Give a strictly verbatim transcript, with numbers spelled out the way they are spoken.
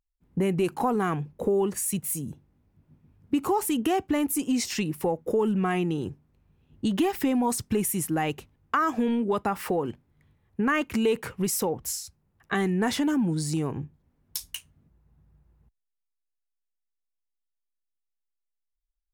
dem dey call am coal city because e get plenty history for coal mining. E get famous places like Ahum Waterfall, Nike Lake Resorts, and National Museum.